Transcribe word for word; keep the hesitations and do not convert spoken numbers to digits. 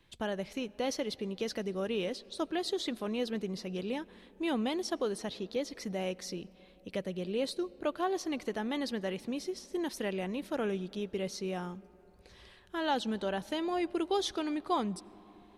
παραδεχθεί τέσσερις ποινικές κατηγορίες στο πλαίσιο συμφωνίας με την εισαγγελία, μειωμένες από τις αρχικές εξήντα έξι. Οι καταγγελίες του προκάλεσαν εκτεταμένες μεταρρυθμίσεις στην Αυστραλιανή φορολογική υπηρεσία. Αλλάζουμε τώρα θέμα. Ο Υπουργός Οικονομικών